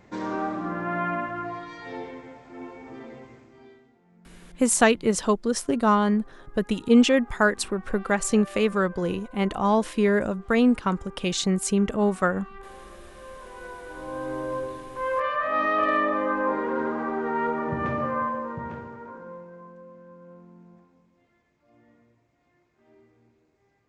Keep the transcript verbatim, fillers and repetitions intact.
His sight is hopelessly gone, but the injured parts were progressing favorably, and all fear of brain complications seemed over.